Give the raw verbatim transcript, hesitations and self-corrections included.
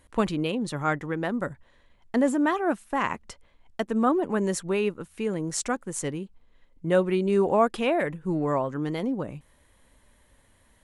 Twenty names are hard to remember. And as a matter of fact, at the moment when this wave of feeling struck the city, nobody knew or cared who were aldermen anyway.